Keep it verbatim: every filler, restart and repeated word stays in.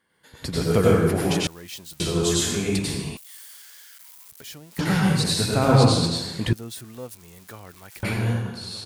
to the third and fourth generations of those who hate me, but showing kindness to thousands, and to those who love me and guard my commandments.